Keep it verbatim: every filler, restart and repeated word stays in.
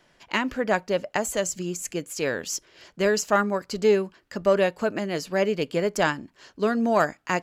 and productive S S V skid steers. There's farm work to do. Kubota equipment is ready to get it done. Learn more at